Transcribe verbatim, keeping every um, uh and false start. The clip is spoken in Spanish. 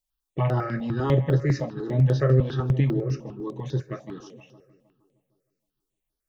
Para anidar precisan de grandes árboles antiguos con huecos espaciosos.